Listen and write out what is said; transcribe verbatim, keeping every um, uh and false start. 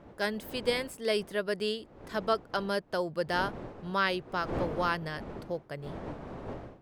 Confidence ꯂꯩꯇ꯭ꯔꯕꯗꯤ ꯊꯕꯛ ꯑꯃ ꯇꯧꯕꯗ ꯃꯥꯏ ꯄꯥꯛꯄ ꯋꯥꯅ ꯊꯣꯛꯀꯅꯤ꯫